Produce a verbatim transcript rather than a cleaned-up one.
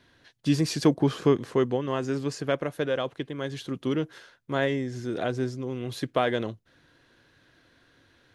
Dizem se seu curso foi, foi bom, não. Às vezes você vai pra federal porque tem mais estrutura, mas às vezes não, não se paga, não.